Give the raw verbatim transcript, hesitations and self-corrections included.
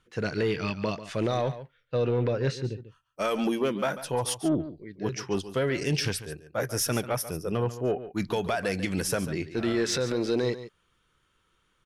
to that later. But for now, tell them about yesterday. Um, we went back to our school, which was very interesting. Back to Saint Augustine's. I never thought we'd go back there and give an assembly. To the year sevens and eight.